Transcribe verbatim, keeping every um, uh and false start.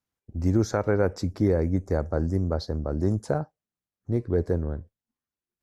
Diru-sarrera txikia egitea baldin bazen baldintza, nik bete nuen.